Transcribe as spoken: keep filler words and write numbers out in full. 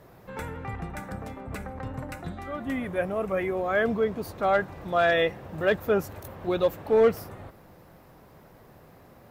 तो जी बहनों और भाइयों, I am going to start my breakfast with of course